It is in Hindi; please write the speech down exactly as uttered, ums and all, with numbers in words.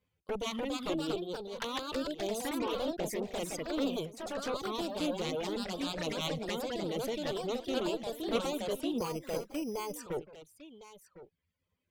उदाहरण के लिए आप एक ऐसा मॉडल पसंद कर सकते हैं जो आपके व्यायाम की लगातार पर नजर रखने के लिए बहुत गति मॉनिटर से लैस हो।